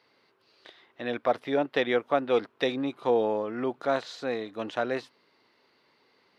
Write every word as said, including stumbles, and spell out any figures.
En el partido anterior, cuando el técnico Lucas eh, González